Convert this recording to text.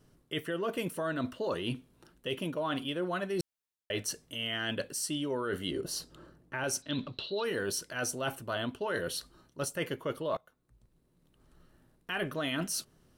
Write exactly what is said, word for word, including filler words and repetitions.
If you're looking for an employee, they can go on either one of these sites and see your reviews. As employers, as left by employers, let's take a quick look. At a glance,